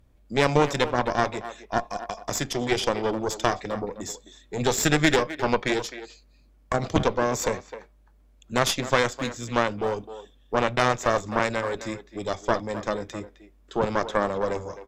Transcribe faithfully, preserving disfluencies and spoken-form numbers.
Me and Monty, they probably argue a, a, a situation where we was talking about this. Him just see the video on my page and put up and say, Nasheed Fire speaks his mind about one of dancers minority with a fragmentality to a matter or whatever.